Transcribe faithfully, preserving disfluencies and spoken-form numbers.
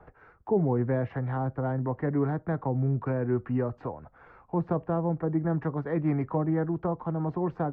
komoly versenyhátrányba kerülhetnek a munkaerőpiacon. Hosszabb távon pedig nem csak az egyéni karrierutak, hanem az ország